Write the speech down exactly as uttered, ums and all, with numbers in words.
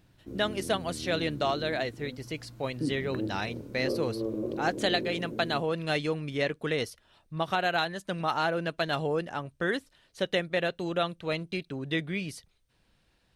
ng isang Australian dollar ay thirty-six point zero nine pesos. At sa lagay ng panahon ngayong Miyerkules, makararanas ng maaraw na panahon ang Perth sa temperaturang twenty-two degrees.